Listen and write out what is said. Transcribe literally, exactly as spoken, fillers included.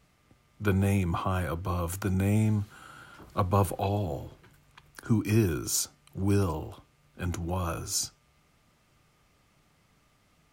the name high above, the name above all, who is, will, and was.